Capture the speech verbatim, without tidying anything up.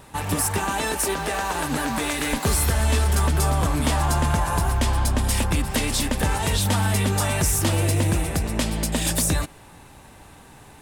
Отпускаю тебя на берег, устаю другом я, и ты читаешь мои мысли.